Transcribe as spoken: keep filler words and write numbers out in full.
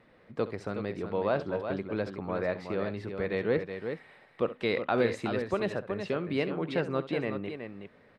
que son medio bobas las películas como de acción y superhéroes, porque, a ver, si les pones atención bien, muchas no tienen ni